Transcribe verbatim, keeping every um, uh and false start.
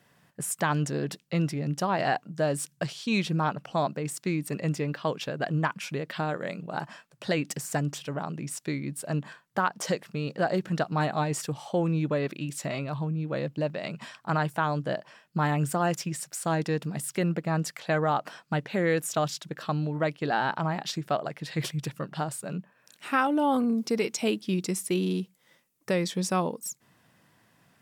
a standard Indian diet, there's a huge amount of plant-based foods in Indian culture that are naturally occurring, where the plate is centered around these foods. And that took me, that opened up my eyes to a whole new way of eating, a whole new way of living. And I found that my anxiety subsided, my skin began to clear up, my periods started to become more regular, and I actually felt like a totally different person. How long did it take you to see those results?